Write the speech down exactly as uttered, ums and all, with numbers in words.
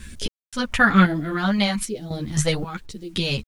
Kate flipped her arm around Nancy Ellen as they walked to the gate.